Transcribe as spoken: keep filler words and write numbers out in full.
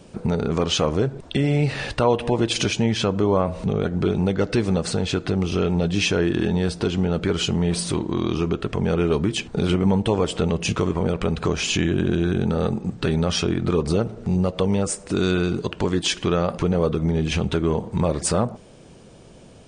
Warszawy. I ta odpowiedź wcześniejsza była no, jakby negatywna w sensie tym, że na dzisiaj nie jesteśmy na pierwszym miejscu, żeby te pomiary robić, żeby montować ten odcinkowy pomiar prędkości na tej naszej drodze. Natomiast y, odpowiedź, która wpłynęła do gminy dziesiątego marca,